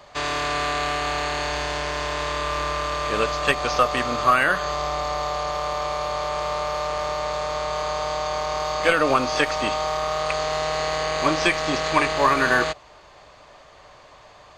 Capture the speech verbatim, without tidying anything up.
Okay, let's take this up even higher. Get her to one sixty. one sixty is twenty-four hundred R P M.